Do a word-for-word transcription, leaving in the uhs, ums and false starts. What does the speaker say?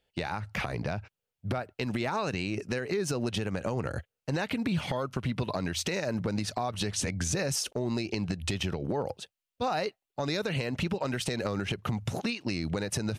Yeah, kinda. But in reality, there is a legitimate owner. And that can be hard for people to understand when these objects exist only in the digital world. But on the other hand, people understand ownership completely when it's in the